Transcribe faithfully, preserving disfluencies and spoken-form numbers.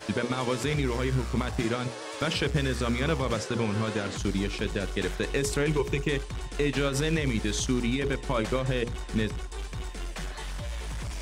به مغازه نیروهای حکومت ایران و شبه نظامیان وابسته به اونها در سوریه شدت گرفته. اسرائیل گفته که اجازه نمیده سوریه به پایگاه نظامی